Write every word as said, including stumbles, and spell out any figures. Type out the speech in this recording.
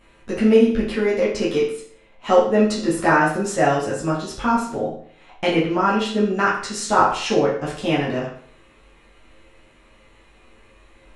The committee procured their tickets, helped them to disguise themselves as much as possible, and admonished them not to stop short of Canada.